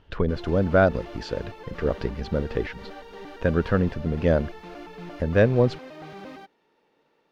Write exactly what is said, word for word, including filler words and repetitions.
between us to end badly, he said, interrupting his meditations, then returning to them again. And then once